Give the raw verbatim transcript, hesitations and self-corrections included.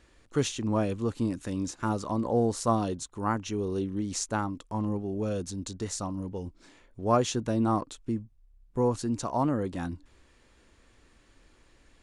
Christian way of looking at things has on all sides gradually re-stamped honourable words into dishonourable. Why should they not be brought into honour again?